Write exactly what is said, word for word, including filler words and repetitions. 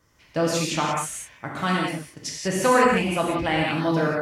those two tracks are kind of the sort of things I'll be playing on Mother